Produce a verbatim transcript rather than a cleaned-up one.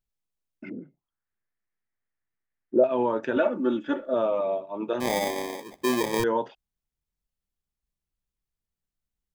لا، هو كلاعب الفرقة عندها أسلوب وهي واضحة.